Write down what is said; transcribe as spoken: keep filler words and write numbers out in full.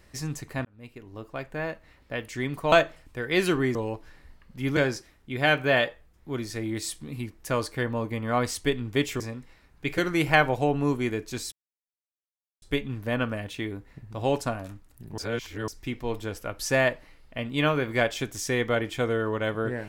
reason to kind of make it look like that, that dream call. But there is a reason, because you have that, what do you say, you're, he tells Carey Mulligan, you're always spitting vitriol. Because they have a whole movie that's just spitting venom at you the whole time. People just upset, and you know they've got shit to say about each other or whatever. Yeah.